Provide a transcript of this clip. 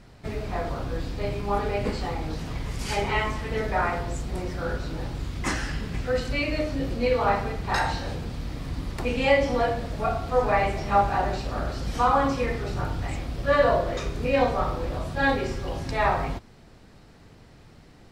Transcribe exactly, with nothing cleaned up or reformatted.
Co-workers that you want to make a change and ask for their guidance and encouragement. Pursue this new life with passion. Begin to look for ways to help others first. Volunteer for something. Little League, Meals on Wheels, Sunday School, Scouting.